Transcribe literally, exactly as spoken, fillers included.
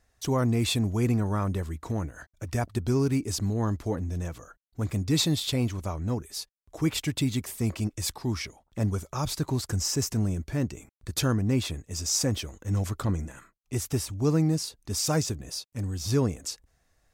To our nation waiting around every corner, adaptability is more important than ever. When conditions change without notice, quick strategic thinking is crucial. And with obstacles consistently impending, determination is essential in overcoming them. It's this willingness, decisiveness, and resilience